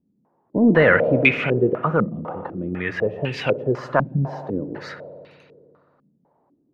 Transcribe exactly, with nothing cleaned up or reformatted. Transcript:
While there, he befriended other up-and-coming musicians such as Stephen Stills.